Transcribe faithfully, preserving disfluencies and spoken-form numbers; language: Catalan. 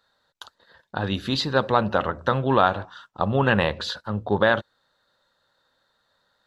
Edifici de planta rectangular amb un annex amb coberta.